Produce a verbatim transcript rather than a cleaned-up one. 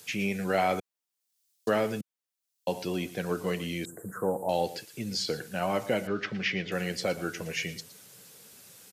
Gene rather, rather than Alt Delete, then we're going to use Control Alt Insert. Now I've got virtual machines running inside virtual machines.